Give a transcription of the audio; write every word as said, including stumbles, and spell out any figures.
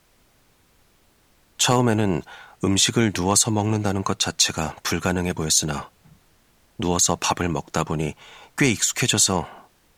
처음에는 음식을 누워서 먹는다는 것 자체가 불가능해 보였으나 누워서 밥을 먹다 보니 꽤 익숙해져서